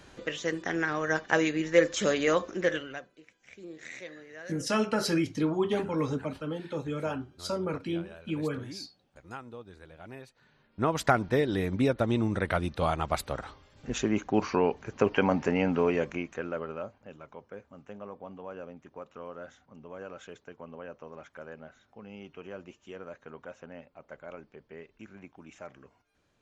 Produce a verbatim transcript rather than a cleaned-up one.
Presentan ahora a vivir del chollo, de la ingenuidad. En Salta se distribuyen por los departamentos de Orán, San Martín y Güemes. Fernando, desde Leganés. No obstante, le envía también un recadito a Ana Pastor. Ese discurso que está usted manteniendo hoy aquí, que es la verdad, en la COPE, manténgalo cuando vaya veinticuatro horas, cuando vaya a La Sexta y cuando vaya a todas las cadenas, con un editorial de izquierdas que lo que hacen es atacar al P P y ridiculizarlo.